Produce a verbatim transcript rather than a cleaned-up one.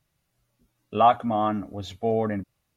Lachmann was born in